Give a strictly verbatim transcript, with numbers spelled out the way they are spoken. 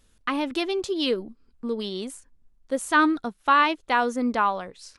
I have given to you, Louise, the sum of five thousand dollars.